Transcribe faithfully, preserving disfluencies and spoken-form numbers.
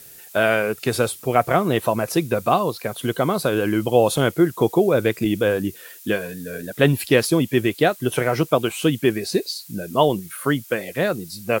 Euh, que ça pour apprendre l'informatique de base, quand tu le commences à le brasser un peu le coco avec les, les le, le, la planification I P v quatre, là tu rajoutes par-dessus ça I P v six, le monde il freak ben raide, il dit